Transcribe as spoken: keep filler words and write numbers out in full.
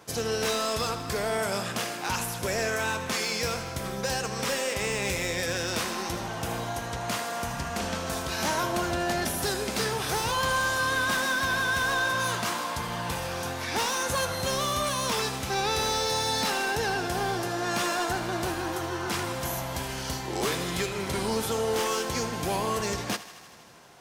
To love a girl, I swear I'd be a better man. I would listen to her, 'cause I know it hurts when you lose the one you wanted.